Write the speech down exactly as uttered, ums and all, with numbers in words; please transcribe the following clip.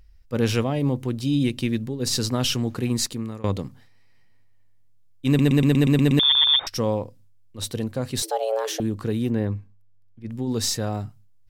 переживаємо події, які відбулися з нашим українським народом. І не, не, не, не, не, не, не, що на сторінках історії нашої України відбулося